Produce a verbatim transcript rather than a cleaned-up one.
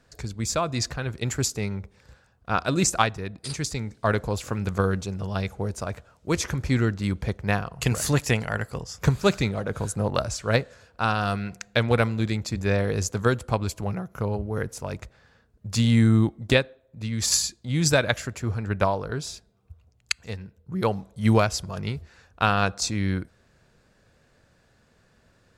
because we saw these kind of interesting, uh, at least I did, interesting articles from The Verge and the like, where it's like, which computer do you pick now? Conflicting right? articles. Conflicting articles, no less, right? Um, and what I'm alluding to there is The Verge published one article where it's like, do you get, do you s- use that extra two hundred dollars in real U S money uh, to